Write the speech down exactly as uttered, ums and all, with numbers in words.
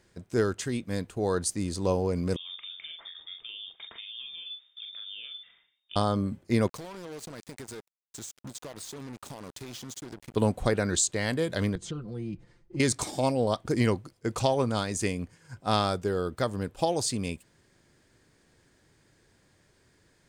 their treatment towards these low and middle. Um, you know, colonialism, I think, is a, it's got so many connotations to it that people don't quite understand it. I mean, it certainly is, coloni- you know, colonizing uh, their government policy making.